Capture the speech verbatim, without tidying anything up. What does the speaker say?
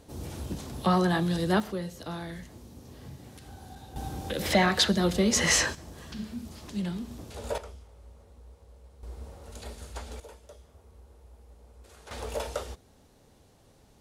All that I'm really left with are facts without faces, you know?